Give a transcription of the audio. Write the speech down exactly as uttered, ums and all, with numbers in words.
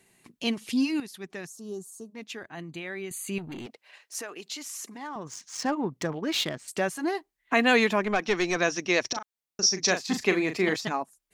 infused with Osea's signature Undaria seaweed. So it just smells so delicious, doesn't it? I know you're talking about giving it as a gift. I suggest just giving it to yourself.